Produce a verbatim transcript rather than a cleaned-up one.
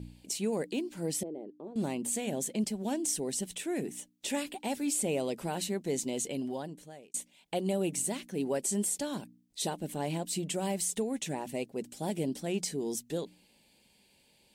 your in-person and online sales into one source of truth. Track every sale across your business in one place and know exactly what's in stock. Shopify helps you drive store traffic with plug-and-play tools built